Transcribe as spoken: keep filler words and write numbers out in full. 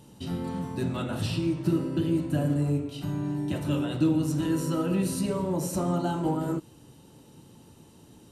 d'une monarchie toute britannique. quatre-vingt-douze résolutions sans la moindre